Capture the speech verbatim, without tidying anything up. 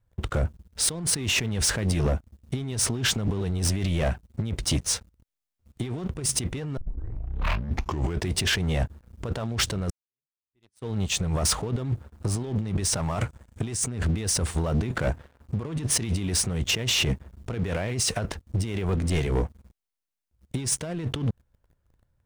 Солнце еще не всходило, и не слышно было ни зверья, ни птиц. И вот постепенно в этой тишине, потому что на перед солнечным восходом злобный бесомар, лесных бесов владыка, бродит среди лесной чащи, пробираясь от дерева к дереву. И стали тут